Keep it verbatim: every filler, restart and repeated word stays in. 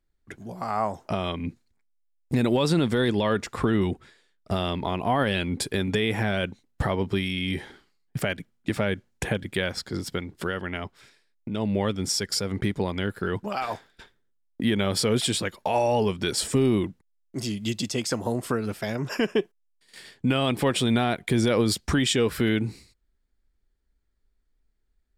Wow. Um, and it wasn't a very large crew um, on our end, and they had probably, if I had to, if I had to guess, because it's been forever now, no more than six, seven people on their crew. Wow. You know, so it's just like all of this food. Did you, did you take some home for the fam? No, unfortunately not, because that was pre-show food.